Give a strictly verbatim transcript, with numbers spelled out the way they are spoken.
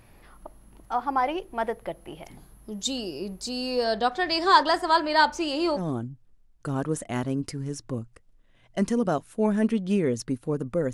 हमारी मदद करती है। जी जी डॉक्टर नेहा, अगला सवाल मेरा आपसे यही होगा। God was adding to his book until about four hundred years before the birth